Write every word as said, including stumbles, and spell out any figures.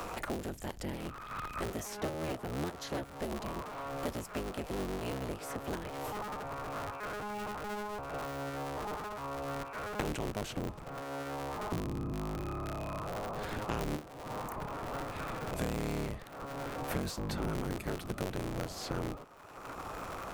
called of that day, and the story of a much-loved building that has been given a new lease of life. I'm John Bushnell. Um, the first time I encountered the building was um,